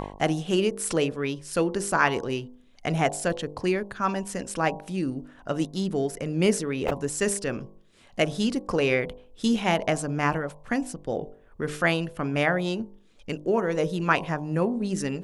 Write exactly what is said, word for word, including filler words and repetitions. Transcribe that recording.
that he hated slavery so decidedly and had such a clear common sense-like view of the evils and misery of the system that he declared he had, as a matter of principle, refrained from marrying in order that he might have no reason